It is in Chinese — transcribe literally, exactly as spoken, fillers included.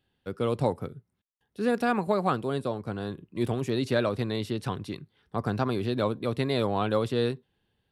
呃 girl talk， 就是他们会换很多那种可能女同学一起来聊天的一些场景，然后可能他们有些聊聊天内容啊，聊一些